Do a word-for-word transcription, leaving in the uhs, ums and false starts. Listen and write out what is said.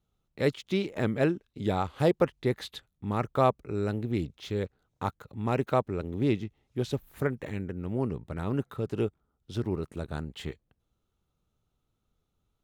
H T M L یا hyper text mark up language چھِ اکھ مارک اپ لینگویج یۄسہٕ فرنٹ اینڈ نمونہٕ بناونہٕ خٲطرٕ ضرورت لگان چھِ۔